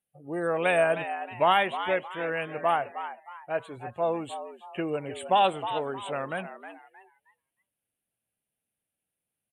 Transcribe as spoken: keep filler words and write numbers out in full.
we're led by Scripture in the Bible. That's as opposed to an expository sermon.